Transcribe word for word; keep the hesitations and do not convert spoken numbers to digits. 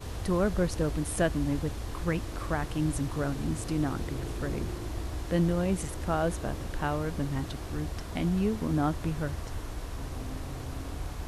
Door burst open suddenly with great crackings and groanings. Do not be afraid. The noise is caused by the power of the magic root, and you will not be hurt.